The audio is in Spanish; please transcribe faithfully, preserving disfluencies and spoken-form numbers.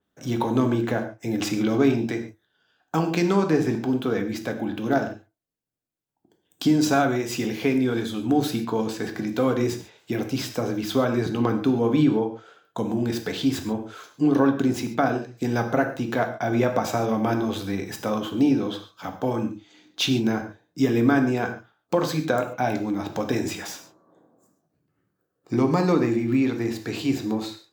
y económica en el siglo veinte, aunque no desde el punto de vista cultural. ¿Quién sabe si el genio de sus músicos, escritores y artistas visuales no mantuvo vivo, como un espejismo, un rol principal que en la práctica había pasado a manos de Estados Unidos, Japón, China y Alemania, por citar a algunas potencias? Lo malo de vivir de espejismos